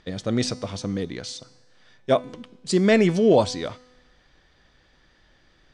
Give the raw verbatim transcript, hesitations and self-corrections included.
eihän sitä missä tahansa mediassa. Ja siinä meni vuosia.